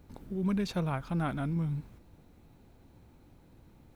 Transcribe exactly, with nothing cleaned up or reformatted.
กูไม่ได้ฉลาดขนาดนั้นมึง